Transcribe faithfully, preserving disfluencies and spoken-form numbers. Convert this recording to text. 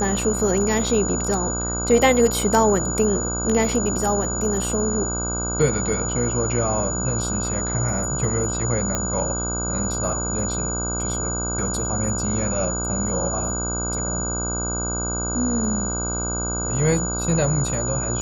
蛮舒服的，应该是一笔比较，就一旦这个渠道稳定了，应该是一笔比较稳定的收入。对的对的，所以说就要认识一些，看看有没有机会能够嗯知道认识就是有这方面经验的朋友啊这样的。嗯，因为现在目前都还是